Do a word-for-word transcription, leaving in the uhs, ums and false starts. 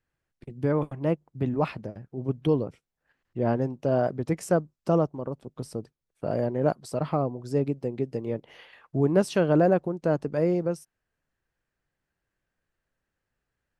بيتباعوا هناك بالواحدة وبالدولار. يعني انت بتكسب ثلاث مرات في القصة دي. فيعني لا بصراحة مجزية جدا جدا يعني. والناس شغالة لك وانت هتبقى ايه بس.